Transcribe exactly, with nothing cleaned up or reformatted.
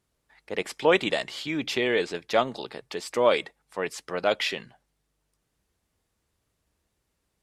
get exploited and huge areas of jungle get destroyed for its production.